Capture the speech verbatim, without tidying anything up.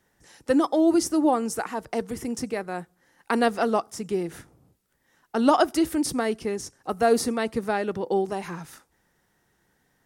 They're not always the ones that have everything together and have a lot to give. A lot of difference makers are those who make available all they have.